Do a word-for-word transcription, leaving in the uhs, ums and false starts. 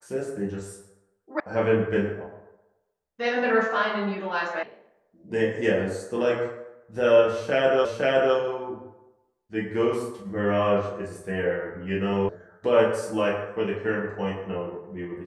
exist, they just right. haven't been. They haven't been refined and utilized by. They yes, the like the shadow shadow, the ghost mirage is there, you know. But like for the current point, no, we would.